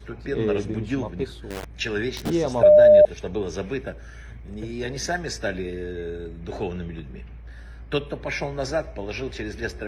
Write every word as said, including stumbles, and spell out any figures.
постепенно разбудил в них человечность, сострадание, то, что было забыто. И они сами стали духовными людьми. Тот, кто пошел назад, положил через лес